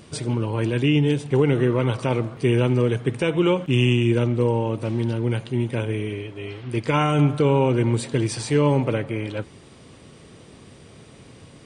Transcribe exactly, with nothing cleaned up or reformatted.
así como los bailarines, que bueno, que van a estar eh, dando el espectáculo y dando también algunas clínicas de, de, de canto, de musicalización, para que la